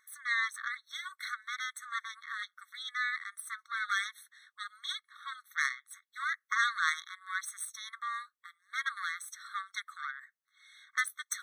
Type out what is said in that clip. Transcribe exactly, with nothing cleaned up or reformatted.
Listeners, are you committed to living a greener and simpler life? Well, meet HomeFriends, your ally in more sustainable and minimalist home decor. As the